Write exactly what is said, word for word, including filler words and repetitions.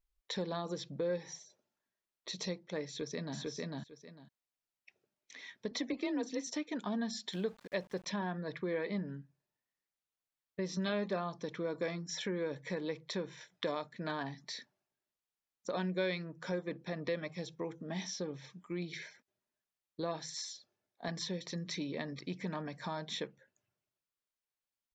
to allow this birth to take place within us, within us, within us. But to begin with, let's take an honest look at the time that we are in. There's no doubt that we are going through a collective dark night. The ongoing COVID pandemic has brought massive grief, loss, uncertainty, and economic hardship.